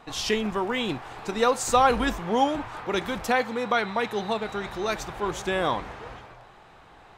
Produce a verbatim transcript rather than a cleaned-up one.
Shane Vereen to the outside with room, but a good tackle made by Michael Huff after he collects the first down.